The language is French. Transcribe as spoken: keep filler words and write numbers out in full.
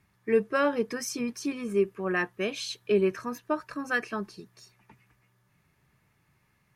Le port est aussi utilisé pour la pêche et les transports transatlantiques.